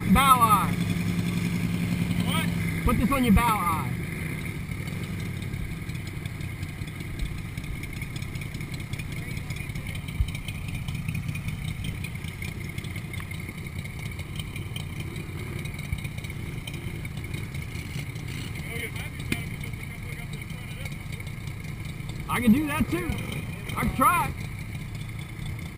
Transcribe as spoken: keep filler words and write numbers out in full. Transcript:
Bow eye. What? Put this on your bow eye. I can do that too. I can try.